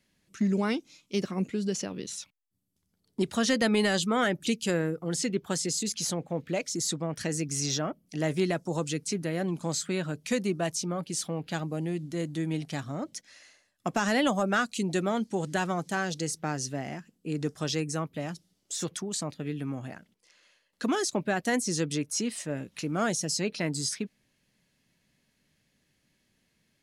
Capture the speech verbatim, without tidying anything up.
plus loin et de rendre plus de services. Les projets d'aménagement impliquent, euh, on le sait, des processus qui sont complexes et souvent très exigeants. La Ville a pour objectif d'ailleurs de ne construire que des bâtiments qui seront carboneux dès deux mille quarante. En parallèle, on remarque une demande pour davantage d'espaces verts et de projets exemplaires, surtout au centre-ville de Montréal. Comment est-ce qu'on peut atteindre ces objectifs, euh, Clément, et s'assurer que l'industrie